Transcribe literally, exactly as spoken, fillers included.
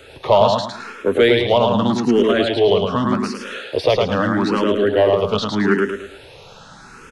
Cost for phase one of the middle school, high school improvements. A second hearing was held with regard to the fiscal year